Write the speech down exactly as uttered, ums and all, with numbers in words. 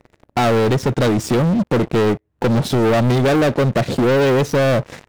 a ver esa tradición, porque como su amiga la contagió de esa